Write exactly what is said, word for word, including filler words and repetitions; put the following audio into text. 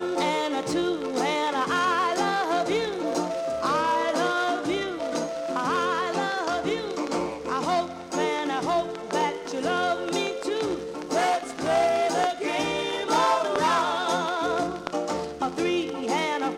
and a two and a I love you. I love you. I love you. I hope and I hope that you love me too. Let's play the game of love. A three and a